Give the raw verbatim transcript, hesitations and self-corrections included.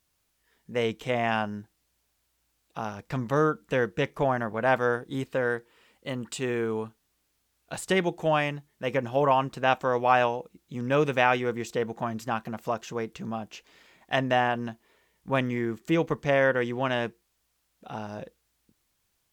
they can uh, convert their Bitcoin or whatever, Ether, into a stable coin. They can hold on to that for a while. You know the value of your stable coin is not going to fluctuate too much. And then when you feel prepared or you want to uh,